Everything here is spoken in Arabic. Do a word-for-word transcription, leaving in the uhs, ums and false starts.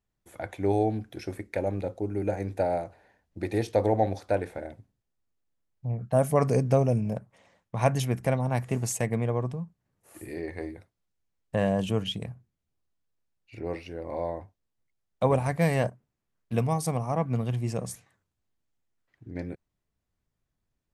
في اكلهم، تشوف الكلام ده كله، لا انت بتعيش تجربة مختلفة يعني. مم. انت عارف برضه ايه الدولة اللي محدش بيتكلم عنها كتير بس هي جميلة برضه؟ ايه هي؟ آه جورجيا. جورجيا، اه. اول حاجة هي لمعظم العرب من غير فيزا اصلا. من